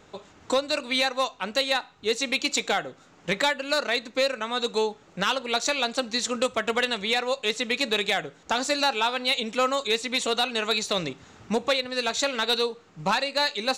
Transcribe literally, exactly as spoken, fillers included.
కొందరు వీఆర్ఓ అంతయ్య ఏసీబీకి చిక్కాడు. రికార్డుల్లో రైతు పేరు నమోదుకు నాలుగు లక్షల లంచం తీసుకుంటూ పట్టుబడిన వీఆర్ఓ ఏసీబీకి దొరికాడు. తహసీల్దార్ లావణ్య ఇంట్లోనూ ఏసీబీ సోదాలు నిర్వహిస్తోంది. ముప్పై ఎనిమిది లక్షల నగదు, భారీగా ఇళ్ల